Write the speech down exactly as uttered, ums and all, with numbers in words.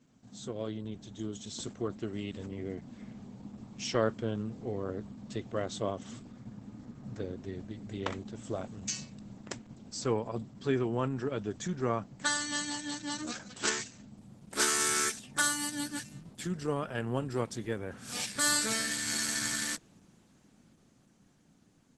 So all you need to do is just support the reed and either sharpen or take brass off the, the, the, the end to flatten. So I'll play the one draw, the two draw, two draw and one draw together.